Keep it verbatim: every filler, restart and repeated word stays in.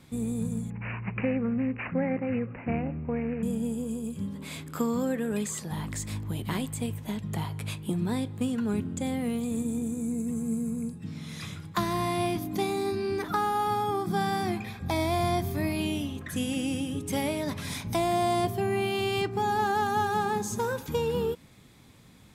I crave a mid sweater you pack with corduroy slacks. Wait, I take that back. You might be more daring. I've been over every detail, every philosophy.